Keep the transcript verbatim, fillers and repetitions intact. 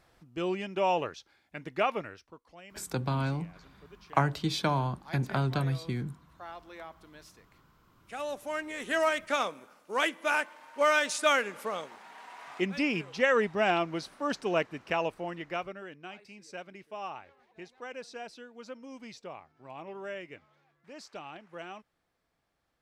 billion dollars, and the governors proclaimed Stabile, R T Shaw, and Al Donahue. Proudly optimistic. California, here I come, right back where I started from. Indeed, Jerry Brown was first elected California governor in nineteen seventy-five. His predecessor was a movie star, Ronald Reagan. This time, Brown